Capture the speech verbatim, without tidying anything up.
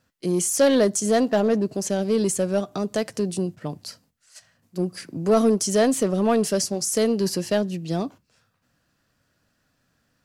Et seule la tisane permet de conserver les saveurs intactes d'une plante. Donc, boire une tisane, c'est vraiment une façon saine de se faire du bien.